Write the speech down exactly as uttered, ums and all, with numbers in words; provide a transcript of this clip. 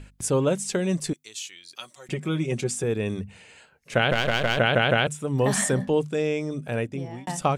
So let's turn into issues. I'm particularly interested in trash. Trash, trash, trash, trash. That's the most simple thing. And I think yeah. we've talked